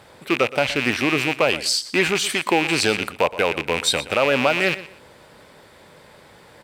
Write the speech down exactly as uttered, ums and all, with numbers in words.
da taxa de juros no país e justificou dizendo que o papel do Banco Central é manejar